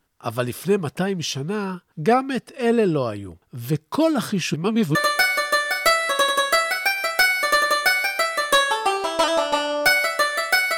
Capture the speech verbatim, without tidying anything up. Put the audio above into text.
אבל לפני מאתיים שנה גם את אלה לא היו. וכל החישובים המבוצעים